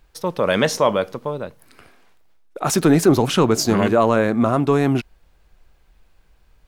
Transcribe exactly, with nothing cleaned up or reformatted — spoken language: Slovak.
z tohto remesla, alebo jak to povedať? Asi to nechcem zovšeobecňovať, mm. ale mám dojem, že